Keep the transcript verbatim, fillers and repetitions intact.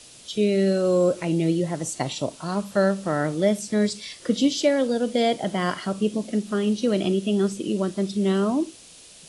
to, I know you have a special offer for our listeners. Could you share a little bit about how people can find you and anything else that you want them to know?